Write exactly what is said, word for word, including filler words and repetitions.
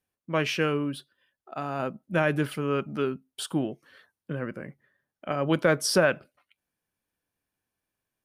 my shows uh, that I did for the, the school and everything. Uh, with that said,